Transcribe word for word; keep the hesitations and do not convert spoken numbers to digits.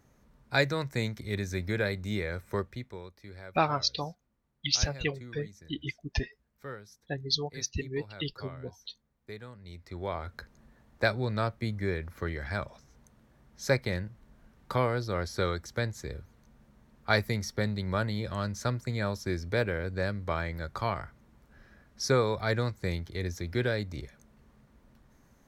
I don't think it is a good idea for people to have Par cars. instant, il s'interrompait et écoutait. First, la maison restait muette et comme morte. They don't need to walk. That will not be good for your health. Second, cars are so expensive. I think spending money on something else is better than buying a car. So I don't think it is a good idea.